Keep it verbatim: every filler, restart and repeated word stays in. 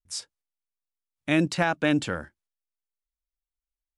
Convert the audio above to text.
and tap Enter.